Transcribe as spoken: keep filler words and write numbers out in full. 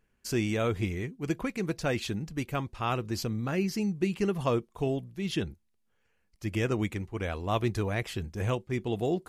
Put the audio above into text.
C E O here with a quick invitation to become part of this amazing beacon of hope called Vision. Together we can put our love into action to help people of all